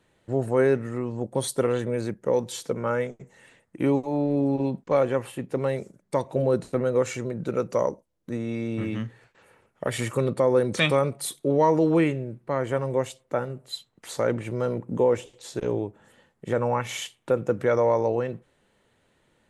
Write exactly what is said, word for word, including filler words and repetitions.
Vou ver, vou considerar as minhas hipóteses também. Eu, pá, já percebi também, tal como eu também gosto muito de Natal. E Uhum. achas que o Natal é Sim. importante? O Halloween, pá, já não gosto tanto, percebes? Mesmo que gosto, eu já não acho tanta piada ao Halloween.